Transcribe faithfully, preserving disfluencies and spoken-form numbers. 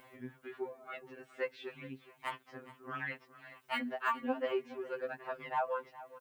you before I went to sexually active, right? And I know the eighties are gonna come in, I want